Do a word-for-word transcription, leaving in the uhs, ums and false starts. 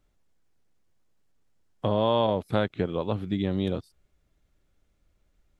اه فاكر الأضافة دي جميلة.